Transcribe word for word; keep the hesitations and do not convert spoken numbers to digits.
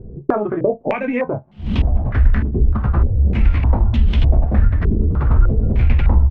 Então, roda a vinheta.